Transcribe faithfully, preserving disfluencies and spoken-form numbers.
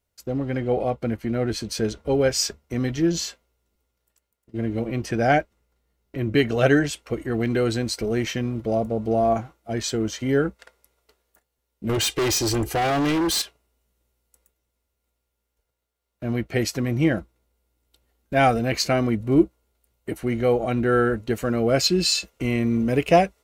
So then we're going to go up, and if you notice it says O S Images. We're going to go into that. In big letters, put your Windows installation, blah, blah, blah, I S Os here. No spaces in file names. And we paste them in here. Now, the next time we boot, if we go under different O Ss in Metacat,